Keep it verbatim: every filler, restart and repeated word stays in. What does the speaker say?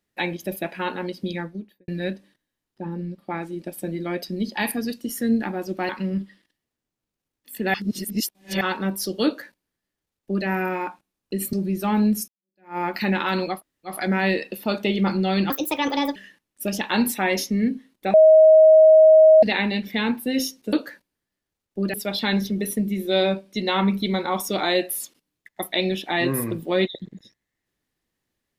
eigentlich, dass der Partner mich mega gut findet, dann quasi, dass dann die Leute nicht eifersüchtig sind, aber sobald ein vielleicht nicht der Partner zurück oder ist nur wie sonst oder keine Ahnung, auf, auf einmal folgt er jemandem Neuen auf Instagram oder so. Solche Anzeichen, dass der eine entfernt sich zurück oder ist wahrscheinlich ein bisschen diese Dynamik, die man auch so als auf Englisch als mm. avoidant